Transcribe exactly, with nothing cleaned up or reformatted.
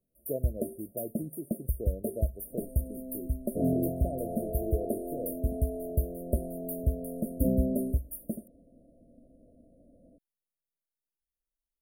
dominated by deepest concern about the false teachers who were challenging the early church.